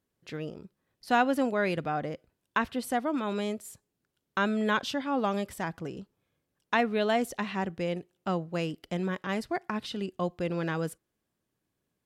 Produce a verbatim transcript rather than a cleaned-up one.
dream. So I wasn't worried about it. After several moments, I'm not sure how long exactly, I realized I had been awake and my eyes were actually open when I was